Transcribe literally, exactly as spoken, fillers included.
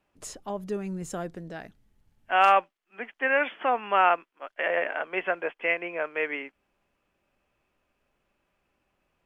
of doing this open day? Uh, there are some um, uh, misunderstanding and maybe